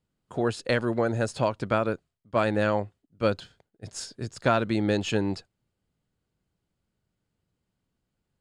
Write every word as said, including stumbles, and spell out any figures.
Of course, everyone has talked about it by now, but it's it's got to be mentioned.